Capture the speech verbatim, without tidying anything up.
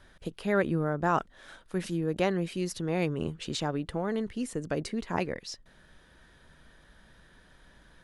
Take care what you are about, for if you again refuse to marry me, she shall be torn in pieces by two tigers."